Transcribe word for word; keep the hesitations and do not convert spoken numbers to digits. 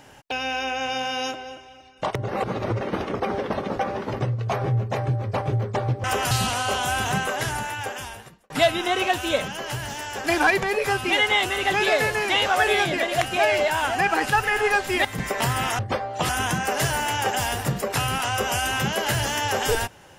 ये भी मेरी गलती है। नहीं भाई मेरी गलती है। नहीं नहीं मेरी गलती है। नहीं बाबा मेरी गलती है यार। नहीं भाई साहब मेरी गलती है।